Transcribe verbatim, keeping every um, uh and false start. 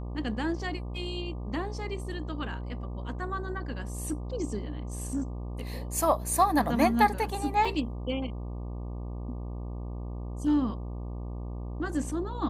なんか断捨離、断捨離するとほら、やっぱこう頭の中がすっきりするじゃない。スッてこう。そう、そうなの。メンタル的にね。すっきりして、そう。まずその